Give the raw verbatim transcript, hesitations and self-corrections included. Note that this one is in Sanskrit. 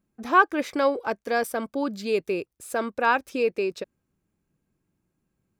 राधाकृष्णौ अत्र सम्पूज्येते सम्प्रार्थ्येते च।